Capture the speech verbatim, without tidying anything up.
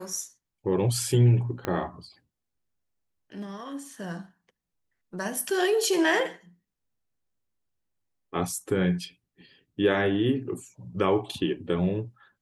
Foram cinco carros. Nossa, bastante, né? Bastante. E aí dá o quê? Dão